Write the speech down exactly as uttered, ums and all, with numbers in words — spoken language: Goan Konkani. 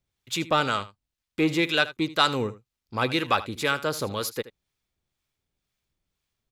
ची पानां, पेजेक लागपी तांदूळ, मागीर बाकीचें आतां समज तें